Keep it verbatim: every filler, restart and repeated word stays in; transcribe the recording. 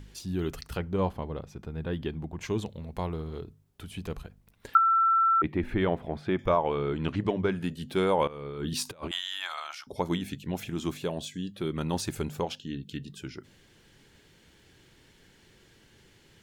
Si le Trick Track d'or, enfin voilà, cette année-là, il gagne beaucoup de choses. On en parle euh, tout de suite après. A été fait en français par euh, une ribambelle d'éditeurs, euh, Istari, euh, je crois, oui, effectivement, Philosophia ensuite. Euh, maintenant, c'est Funforge qui, qui édite ce jeu.